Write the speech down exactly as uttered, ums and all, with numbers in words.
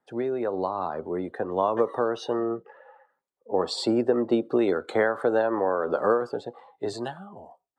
It's really alive, where you can love a person or see them deeply or care for them or the earth or something, is now.